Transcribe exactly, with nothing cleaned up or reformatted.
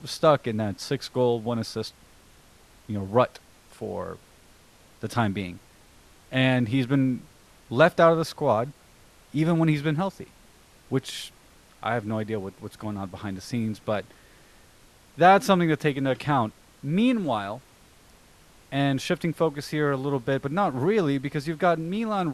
stuck in that six goal, one assist, you know, rut for the time being. And he's been left out of the squad even when he's been healthy, which I have no idea what, what's going on behind the scenes, but that's something to take into account. Meanwhile, and shifting focus here a little bit, but not really, because you've got Milan